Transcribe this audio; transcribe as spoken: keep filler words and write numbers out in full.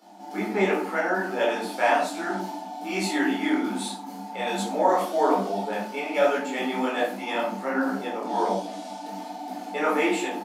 We've made a printer that is faster, easier to use, and is more affordable than any other genuine F D M printer in the world. Innovation